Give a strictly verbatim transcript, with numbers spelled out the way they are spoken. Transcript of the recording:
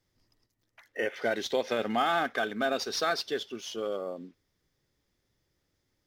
Ευχαριστώ θερμά. Καλημέρα σε εσάς και στους